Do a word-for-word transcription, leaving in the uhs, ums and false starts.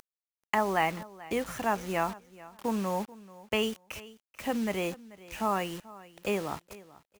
Elen, uwchraddio, hwnnw, beic, Cymru, rhoi, aelod.